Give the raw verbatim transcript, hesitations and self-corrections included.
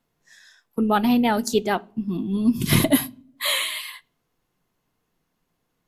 คุณบอลให้แนวคิดแบบอื้อหือ